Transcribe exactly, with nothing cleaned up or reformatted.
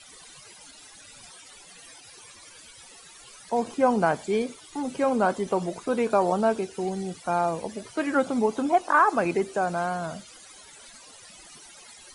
어, 기억나지? 응, 기억나지? 너 목소리가 워낙에 좋으니까, 어, 목소리로 좀 뭐 좀 해봐! 막 이랬잖아.